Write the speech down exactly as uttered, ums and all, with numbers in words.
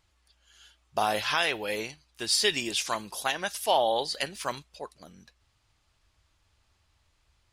By highway, the city is from Klamath Falls and from Portland.